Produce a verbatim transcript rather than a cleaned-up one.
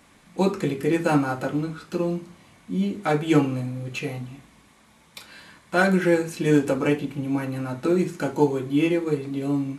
отклик резонаторных струн и объемное звучание. Также следует обратить внимание на то, из какого дерева сделан